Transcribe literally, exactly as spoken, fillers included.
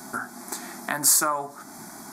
And so